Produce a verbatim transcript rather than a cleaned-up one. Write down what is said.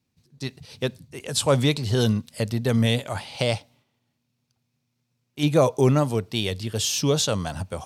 det, jeg, jeg tror i virkeligheden, at det der med at have, ikke at undervurdere de ressourcer, man har behov